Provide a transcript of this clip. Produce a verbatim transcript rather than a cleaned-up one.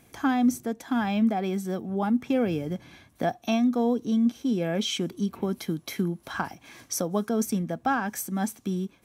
times the time, that is one period, the angle in here should equal to two pi. So what goes in the box must be